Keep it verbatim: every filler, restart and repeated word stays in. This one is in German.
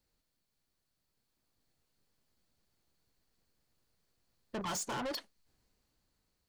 Für Masterarbeit?